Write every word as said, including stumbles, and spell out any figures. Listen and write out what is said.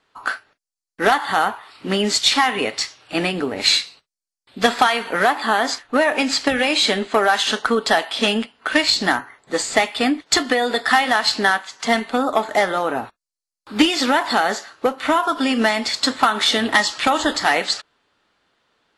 Ratha means chariot in English. The five Rathas were inspiration for Rashtrakuta King Krishna the second to build the Kailashnath temple of Ellora. These Rathas were probably meant to function as prototypes